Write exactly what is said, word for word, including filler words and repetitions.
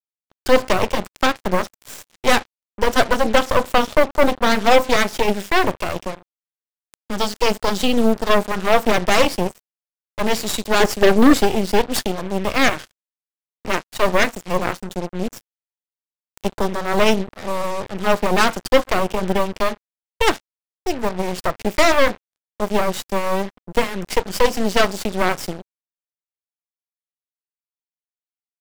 terugkijk, heb ik vaak gedacht, ja, dat, dat ik dacht ook van, goh, kon ik maar een halfjaartje even verder kijken. Want als ik even kan zien hoe ik er over een half jaar bij zit, dan is de situatie waar ik nu in zit misschien al minder erg. Ja, zo werkt het helaas natuurlijk niet. Ik kon dan alleen uh, een half jaar later terugkijken en bedenken, ja, ik ben weer een stapje verder. Of juist, uh, damn, ik zit nog steeds in dezelfde situatie.